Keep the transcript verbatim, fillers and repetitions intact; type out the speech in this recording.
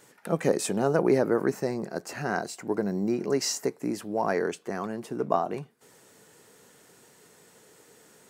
Okay, so now that we have everything attached, we're going to neatly stick these wires down into the body.